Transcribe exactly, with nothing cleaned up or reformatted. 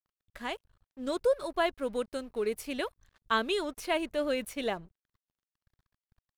পরীক্ষায় নতুন উপায় প্রবর্তন করেছিল আমি উৎসাহিত হয়েছিলাম।